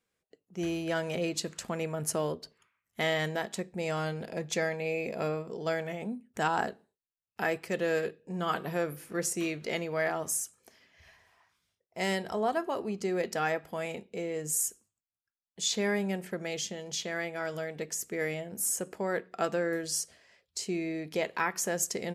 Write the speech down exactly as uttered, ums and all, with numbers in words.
the young age of twenty months old. And that took me on a journey of learning that I could have not have received anywhere else. And a lot of what we do at DiaPoint is sharing information, sharing our learned experience, support others to get access to